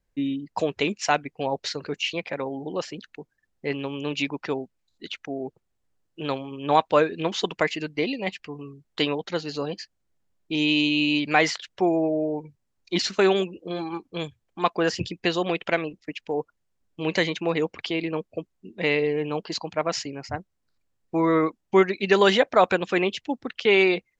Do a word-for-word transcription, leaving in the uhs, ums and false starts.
contente, sabe, com a opção que eu tinha, que era o Lula, assim, tipo, eu não, não digo que eu, tipo, não, não apoio, não sou do partido dele, né, tipo, tenho outras visões, e, mas, tipo, isso foi um, um- um- uma coisa, assim, que pesou muito pra mim, foi, tipo, muita gente morreu porque ele não, com- é, não quis comprar vacina, sabe? Por, por ideologia própria, não foi nem, tipo, porque